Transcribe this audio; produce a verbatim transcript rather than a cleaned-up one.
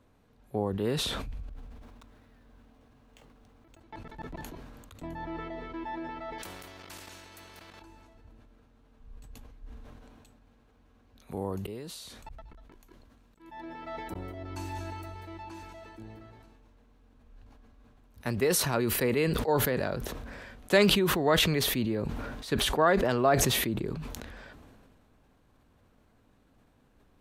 or this. Or this. And this is how you fade in or fade out. Thank you for watching this video. Subscribe and like this video.